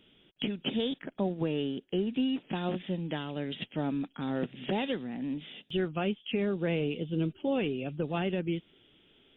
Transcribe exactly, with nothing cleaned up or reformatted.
to take away eighty thousand dollars from our veterans. Your Vice Chair Ray is an employee of the Y W C A